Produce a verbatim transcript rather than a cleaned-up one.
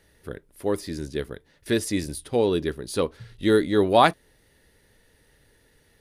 different. Fourth season's different. Fifth season's totally different. So you're you're watching